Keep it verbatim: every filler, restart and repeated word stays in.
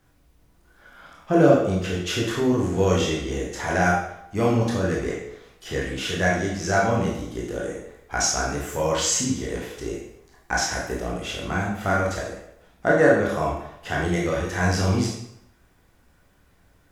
حالا اینکه چطور واژه طلب یا مطالبه که ریشه در یک زبان دیگه داره پسوند فارسی گرفته از حد دانش من فراتره. اگر بخوام کمی نگاه طنزآمیز